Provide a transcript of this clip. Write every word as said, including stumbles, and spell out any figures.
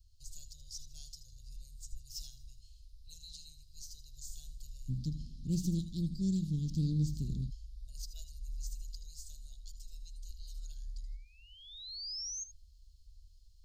È stato salvato dalla violenza delle fiamme. Le origini di questo devastante evento restano ancora avvolte nel mistero. Ma le squadre di investigatori stanno attivamente lavorando.